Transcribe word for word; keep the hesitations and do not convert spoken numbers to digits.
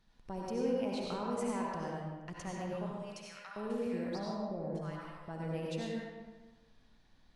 By doing as you always have done, attending only to your own, your own Mother Nature,